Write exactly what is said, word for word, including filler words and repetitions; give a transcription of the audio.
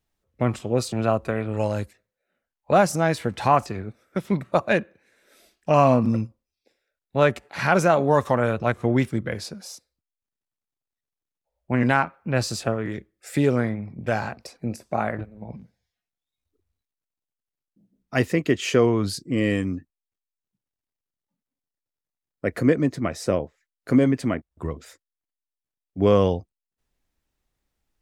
bunch of listeners out there that are like, well, that's nice for Tatu, but um, like, how does that work on a like a weekly basis when you're not necessarily feeling that inspired in the moment? I think it shows in like commitment to myself, commitment to my growth will